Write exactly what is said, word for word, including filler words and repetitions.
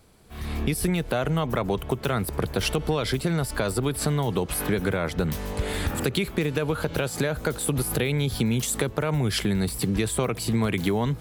и санитарную обработку транспорта, что положительно сказывается на удобстве граждан. В таких передовых отраслях, как судостроение и химическая промышленность, где сорок седьмой регион